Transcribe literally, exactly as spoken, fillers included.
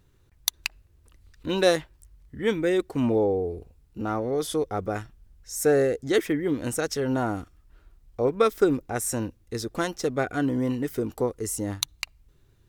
Nde wim be kumo na woso aba se yehwe wim nsakire na oba fam asen esukwanche ba anwin ne fam ko esia